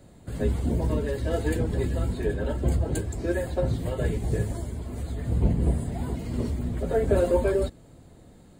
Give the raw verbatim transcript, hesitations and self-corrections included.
はい、ここの電車はじゅうろくじさんじゅうななふん発普通電車島田行きです。熱海から東海道